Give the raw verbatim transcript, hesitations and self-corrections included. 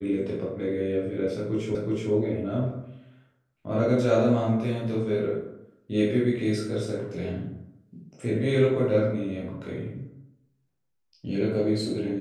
P लेते पकड़े गए या फिर ऐसा कुछ हो कुछ हो गया ना अब। और अगर ज़्यादा मानते हैं तो फिर ये पे भी केस कर सकते हैं। फिर भी ये लोग को डर नहीं है अब कहीं, ये लोग कभी सुधरेंगे।